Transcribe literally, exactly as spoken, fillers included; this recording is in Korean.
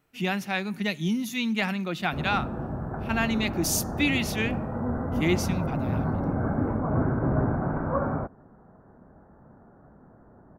귀한 사역은 그냥 인수인계하는 것이 아니라 하나님의 그 스피릿을 계승받아야 합니다.